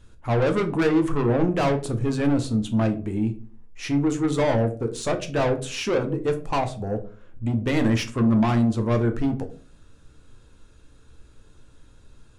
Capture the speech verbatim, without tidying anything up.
However grave her own doubts of his innocence might be, she was resolved that such doubts should, if possible, be banished from the minds of other people.